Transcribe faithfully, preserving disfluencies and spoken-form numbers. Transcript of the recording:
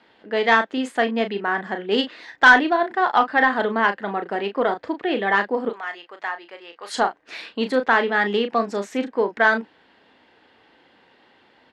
गैराती सैन्य विमानहरूले तालिबानका अखडाहरूमा आक्रमण गरेको र थुप्रै लडाकुहरू मारिएको दावी गरिएको छ। हिजो तालिबानले पञ्जसिरको प्रान्त